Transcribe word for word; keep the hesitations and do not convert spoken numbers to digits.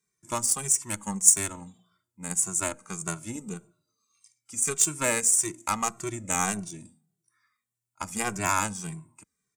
situações que me aconteceram nessas épocas da vida, que se eu tivesse a maturidade, a viadagem